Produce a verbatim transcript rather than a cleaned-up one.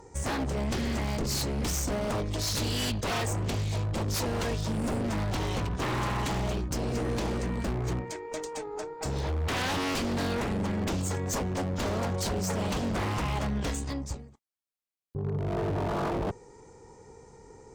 Something that you said, 'cause she doesn't get your humor like I do. I'm in the room, it's a typical Tuesday night. I'm listening to